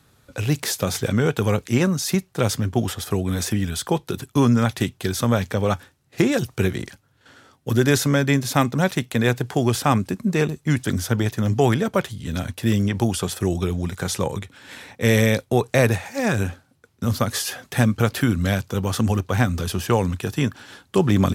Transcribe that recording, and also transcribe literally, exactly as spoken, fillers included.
riksdagsledamöter, varav en sitter som en bostadsfrågorna i civilutskottet under en artikel som verkar vara helt bredvid. Och det är det som är det intressanta med den här artikeln, är att det pågår samtidigt en del utvecklingsarbete inom de borgerliga partierna kring bostadsfrågor av olika slag. Eh, och är det här någon slags temperaturmätare vad som håller på att hända i socialdemokratin, då blir man